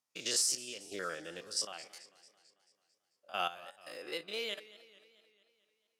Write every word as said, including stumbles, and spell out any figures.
you just see and hear him, and it was like, uh, it made it